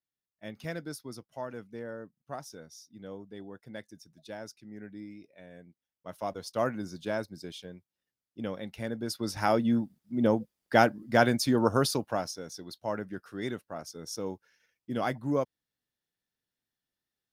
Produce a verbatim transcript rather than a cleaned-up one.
And cannabis was a part of their process. You know, they were connected to the jazz community, and my father started as a jazz musician, you know, and cannabis was how you, you know, got, got into your rehearsal process. It was part of your creative process. So, you know, I grew up